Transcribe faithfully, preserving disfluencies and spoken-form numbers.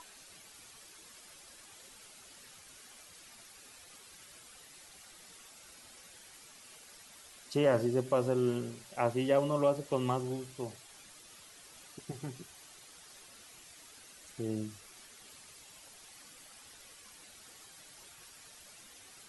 Sí, así se pasa el, así ya uno lo hace con más gusto. Sí.